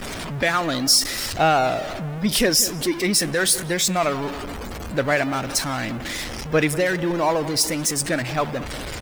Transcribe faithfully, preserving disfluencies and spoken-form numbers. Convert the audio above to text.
balance, uh, because like you said, there's there's not a the right amount of time, but if they're doing all of these things, it's gonna help them